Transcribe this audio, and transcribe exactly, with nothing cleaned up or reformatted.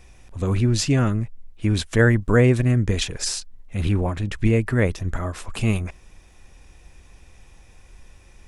Although he was young, he was very brave and ambitious, and he wanted to be a great and powerful king.